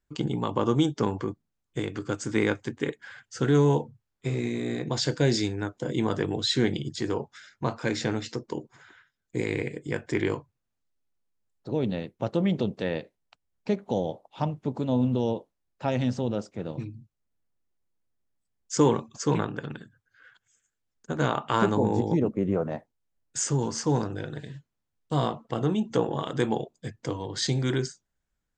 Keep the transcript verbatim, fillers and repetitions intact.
時に、ま、バドミントンをぶええ、部活でやってて、それを、ええ、ま、社会人になった今でも週に一度、ま、会社の人と、ええ、やってるよ。すごいね。バドミントンって、結構反復の運動大変そうだすけど。うん。そう、そうなんだよね。ただ、あ結構持久の力いるよね。そう、そうなんだよね。まあ、バドミントンはでも、えっと、シングルス